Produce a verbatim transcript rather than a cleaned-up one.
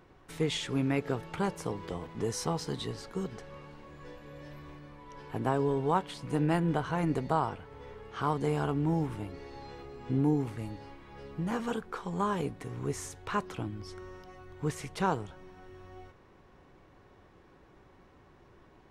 Fish we make of pretzel dough. The sausage is good. And I will watch the men behind the bar, how they are moving, moving. Never collide with patrons, with each other.